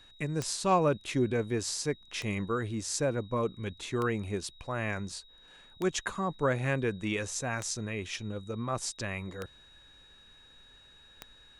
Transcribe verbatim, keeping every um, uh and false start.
In the solitude of his sick chamber he set about maturing his plans, which comprehended the assassination of the mustanger.